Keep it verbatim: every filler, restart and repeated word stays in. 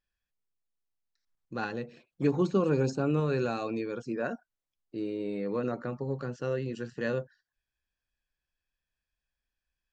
Vale, yo justo regresando de la universidad y bueno, acá un poco cansado y resfriado.